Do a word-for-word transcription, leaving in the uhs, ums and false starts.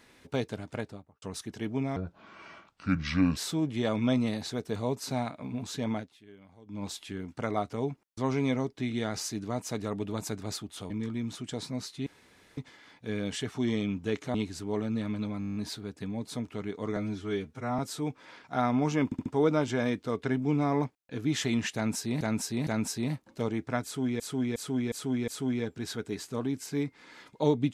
Péter a preto apoštolský tribunál. Keďže súdia v mene svätého Otca musia mať hodnosť prelátov. Zloženie roty je asi dvadsať alebo dvadsaťdva sudcov. Milím v súčasnosti. Šefuje im dekan, ich zvolený a menovaný svätým Otcom, ktorý organizuje prácu. A môžem povedať, že je to tribunál vyššej inštancie, inštancie, inštancie, ktorý pracuje suje, suje, suje, suje pri Svätej stolici. V